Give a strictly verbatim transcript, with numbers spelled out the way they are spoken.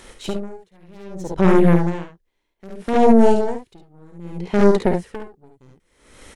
She moved her hands upon her lap, and finally lifted one and held her throat with it.